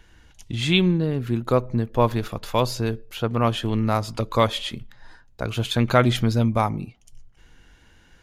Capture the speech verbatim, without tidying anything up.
Zimny, wilgotny powiew od fosy przemroził nas do kości, tak że szczękaliśmy zębami.